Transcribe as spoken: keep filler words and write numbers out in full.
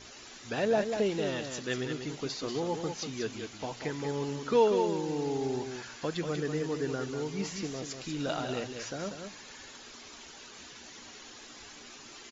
Bella trainers, benvenuti in questo nuovo consiglio di Pokémon Go! Oggi parleremo della nuovissima skill Alexa